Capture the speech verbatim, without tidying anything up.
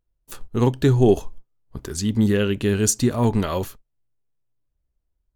ruckte hoch und der Siebenjährige riss die Augen auf.